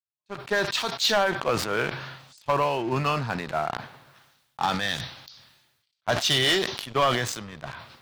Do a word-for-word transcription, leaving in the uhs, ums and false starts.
어떻게 처치할 것을 서로 의논하니라. 아멘. 같이 기도하겠습니다.